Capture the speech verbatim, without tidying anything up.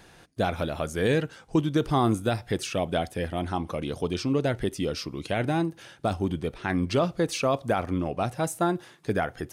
در حال حاضر حدود پانزده پتشاپ در تهران همکاری خودشون رو در پتیا شروع کردند و حدود پنجاه پتشاپ در نوبت هستند که در پتیا